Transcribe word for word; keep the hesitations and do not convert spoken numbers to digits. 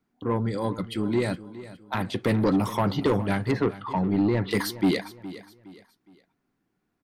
โรมิโอกับจูเลียตอาจจะเป็นบทละครที่โด่งดังที่สุดของวิลเลียมเชกสเปียร์